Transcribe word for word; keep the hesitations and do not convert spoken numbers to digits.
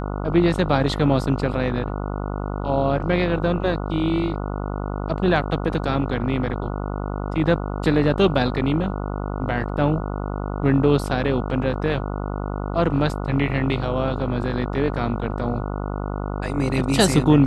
अभी जैसे बारिश का मौसम चल रहा है इधर, और मैं क्या करता हूँ ना कि अपने लैपटॉप पे तो काम करनी है मेरे को, सीधा चले जाता हूँ बालकनी में, बैठता हूँ, विंडोज सारे ओपन रहते हैं और मस्त ठंडी ठंडी हवा का मज़ा लेते हुए काम करता हूँ। भाई मेरे भी अच्छा सेम है। सुकून